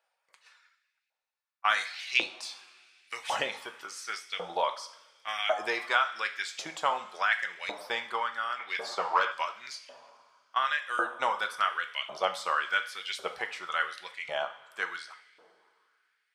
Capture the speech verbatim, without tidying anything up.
I hate the way that the system looks. Uh, they've got like this two-tone black and white thing going on with some red buttons on it. Or, no, that's not red buttons. I'm sorry. That's uh, just the picture that I was looking at. There was